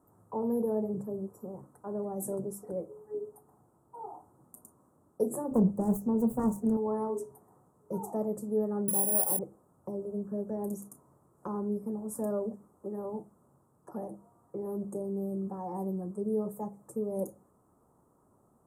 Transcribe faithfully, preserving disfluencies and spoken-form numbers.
Only do it until you can't, otherwise it'll disappear. It's not the best muzzle flash in the world. It's better to do it on better ed editing programs. Um, you can also, you know, put your own thing in by adding a video effect to it.